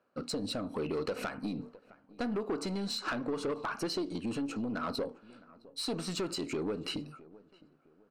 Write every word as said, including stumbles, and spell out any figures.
正向回流的反应。但如果今天韩国说把这些乙酯酸全部拿走，是不是就解决问题了？